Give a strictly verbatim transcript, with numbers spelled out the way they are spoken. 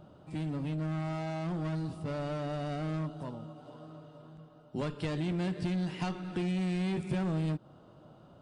في الغنى والفقر وكلمة الحق في الرضا